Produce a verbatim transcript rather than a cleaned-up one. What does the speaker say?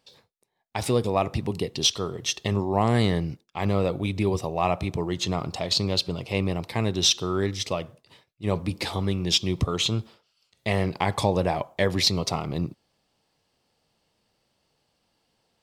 I feel like a lot of people get discouraged. And Ryan, I know that we deal with a lot of people reaching out and texting us being like, hey man, I'm kind of discouraged, like, you know, becoming this new person. And I call it out every single time. And